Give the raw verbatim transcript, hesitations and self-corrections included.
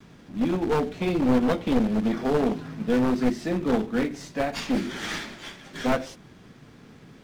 You, O king, were looking, and behold, there was a single great statue. That's